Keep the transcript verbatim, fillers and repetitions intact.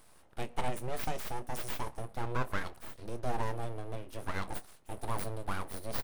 É três mil seiscentos e setenta e uma vagas, liderando em número de vagas entre as unidades de